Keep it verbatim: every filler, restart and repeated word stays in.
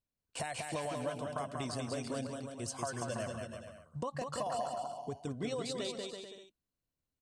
Cash flow on rental properties in Lakeland is harder than ever. Book a call with the real estate